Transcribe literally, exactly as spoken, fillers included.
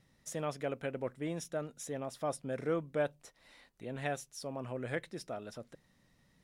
Senast galopperade bort vinsten, senast fast med rubbet. Det är en häst som man håller högt i stallet, så att